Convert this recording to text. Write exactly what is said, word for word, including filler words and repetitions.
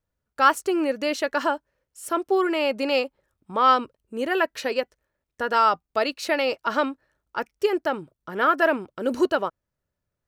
Casting निर्देशकः सम्पूर्णे दिने मां निरलक्षयत्, तदा परीक्षणे अहम् अत्यन्तम् अनादरम् अनुभूतवान्।